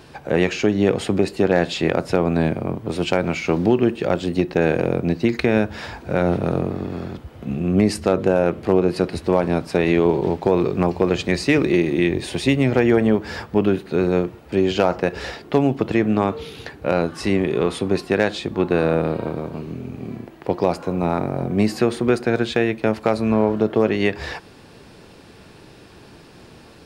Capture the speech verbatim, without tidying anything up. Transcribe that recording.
Якщо є особисті речі, а це вони, звичайно, що будуть, адже діти не тільки міста, де проводиться тестування, це і навколишніх сіл, і, і сусідніх районів будуть е, приїжджати. Тому потрібно е, ці особисті речі буде е, покласти на місце особистих речей, яке вказано в аудиторії.